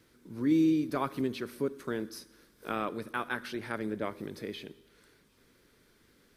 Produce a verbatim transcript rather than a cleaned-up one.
re-document your footprint uh, without actually having the documentation.